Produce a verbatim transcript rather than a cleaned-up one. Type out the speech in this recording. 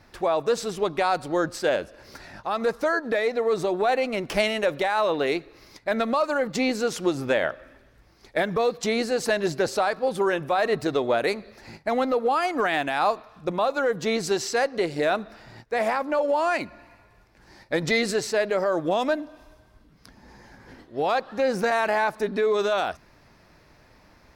twelve, this is what God's word says. On the third day, there was a wedding in Cana of Galilee, and the mother of Jesus was there. And both Jesus and his disciples were invited to the wedding. And when the wine ran out, the mother of Jesus said to him, "They have no wine." And Jesus said to her, "Woman, what does that have to do with us?